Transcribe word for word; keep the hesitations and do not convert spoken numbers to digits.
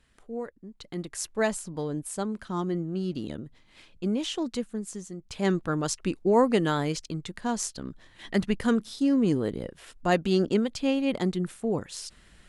important and expressible in some common medium, initial differences in temper must be organized into custom and become cumulative by being imitated and enforced.